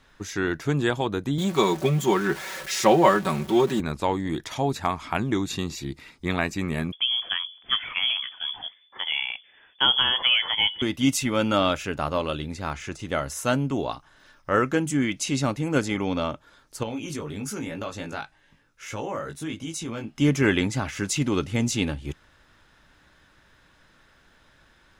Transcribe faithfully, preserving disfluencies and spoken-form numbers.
是春节后的第一个工作日，首尔等多地呢遭遇超强寒流侵袭，迎来今年最低气温呢是达到了零下十七点三度啊。而根据气象厅的记录呢，从一九零四年到现在，首尔最低气温跌至零下十七度的天气呢也